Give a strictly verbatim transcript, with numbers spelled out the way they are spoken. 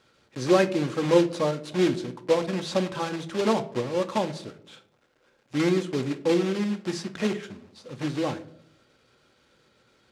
His liking for Mozart's music brought him sometimes to an opera or a concert. These were the only dissipations of his life.